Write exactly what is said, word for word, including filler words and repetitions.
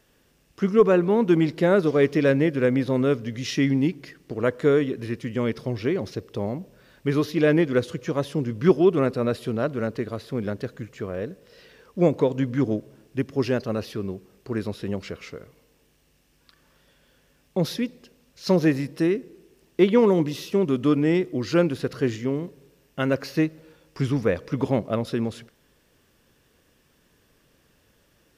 Plus globalement, deux mille quinze aura été l'année de la mise en œuvre du guichet unique pour l'accueil des étudiants étrangers en septembre, mais aussi l'année de la structuration du bureau de l'international, de l'intégration et de l'interculturel, ou encore du bureau des projets internationaux pour les enseignants-chercheurs. Ensuite, sans hésiter, ayons l'ambition de donner aux jeunes de cette région un accès plus ouvert, plus grand à l'enseignement supérieur.